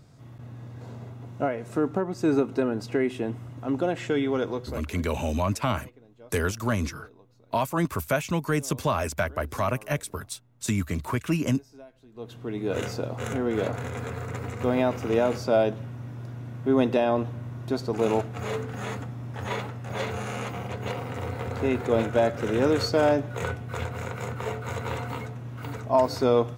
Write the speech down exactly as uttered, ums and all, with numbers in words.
Alright, for purposes of demonstration, I'm going to show you what it looks like. One can go home on time. There's Grainger, offering professional-grade supplies backed by product experts, so you can quickly and... This actually looks pretty good, so here we go. Going out to the outside, we went down just a little. Okay, going back to the other side. Also